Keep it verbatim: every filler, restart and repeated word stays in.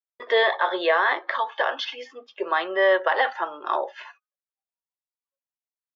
Areal kaufte anschließend die Gemeinde Wallerfangen auf.